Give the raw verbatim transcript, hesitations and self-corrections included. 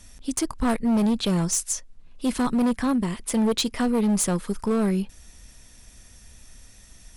He took part in many jousts. He fought many combats in which he covered himself with glory.